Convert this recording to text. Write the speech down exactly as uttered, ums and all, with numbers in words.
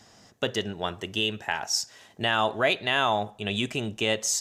but didn't want the Game Pass. Now, right now, you know, you can get